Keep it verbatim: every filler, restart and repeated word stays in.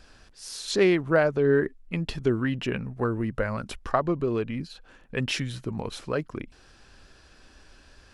say rather into the region where we balance probabilities and choose the most likely.